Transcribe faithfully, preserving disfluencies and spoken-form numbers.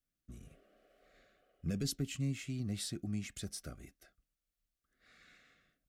Nebezpečnější, než si umíš představit.